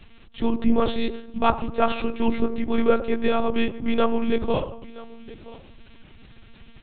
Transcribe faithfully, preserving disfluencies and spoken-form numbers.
চলতি মাসে বাকি চারশো চৌষট্টি পরিবারকে দেওয়া হবে বিনামূল্যে ঘর।